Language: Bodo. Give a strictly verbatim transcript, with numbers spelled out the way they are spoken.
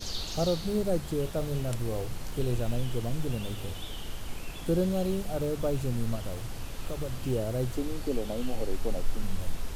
भारतनि राज्यो तामिलनाडुआव गेलेजानाय गोबां गेलेनायफोर। दोरोङारि आरो बायजोनि मादाव काबाड्डिया राज्योनि गेलेनाय महरै गनायथि मोननाय।